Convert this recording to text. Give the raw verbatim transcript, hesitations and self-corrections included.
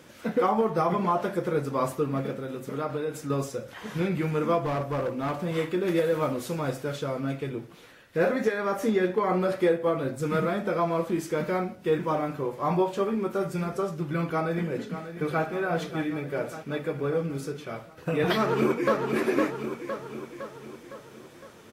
Կամ որ դավը մատը կտրեց Վաստուրմա կտրելուց վրա բերեց լոսը նույն Գյումրվա բարբարով նա արդեն եկել էր Երևան ուսում այստեղ շարունակելու Հերվից երևացին երկու անմեղ կերպարներ ձմեռային տղամարդու իսկական կերպարանքով ամբողջովին մտած ձնացած դուբլոնկաների մեջ գլխարկները աշկների նկած մեկը բոյով մյուսը չափ Երևան